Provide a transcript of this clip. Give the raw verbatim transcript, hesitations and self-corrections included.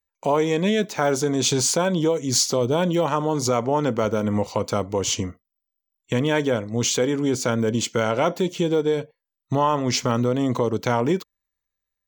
آینه طرز نشستن یا ایستادن یا همان زبان بدن مخاطب باشیم. یعنی اگر مشتری روی صندلیش به عقب تکیه داده، ما هم هوشمندانه این کار رو تقلید